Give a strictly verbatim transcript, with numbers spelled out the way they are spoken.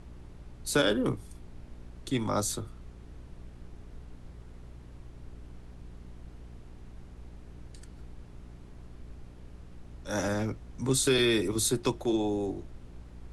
Sério? Que massa. É, você, você tocou.